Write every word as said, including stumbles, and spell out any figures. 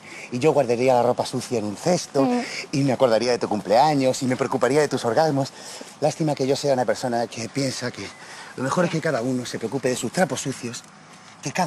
Y yo guardaría la ropa sucia en un cesto, mm. y me acordaría de tu cumpleaños, y me preocuparía de tus orgasmos. Lástima que yo sea una persona que piensa que lo mejor es que cada uno se preocupe de sus trapos sucios, que cada